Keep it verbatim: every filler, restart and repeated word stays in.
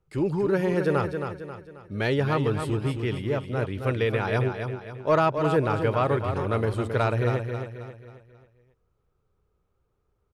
کیوں گھور رہے ہیں جناب؟ میں یہاں منسوخی کے لیے اپنا ری فنڈ لینے آیا ہوں اور آپ مجھے ناگوار اور گھناؤنا محسوس کرا رہے ہیں۔